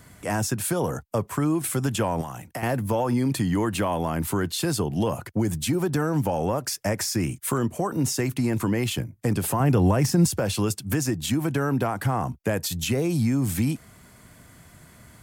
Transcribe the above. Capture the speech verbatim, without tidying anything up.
acid filler, approved for the jawline. Add volume to your jawline for a chiseled look with Juvederm Volux X C. For important safety information and to find a licensed specialist, visit juvederm dot com. That's J U V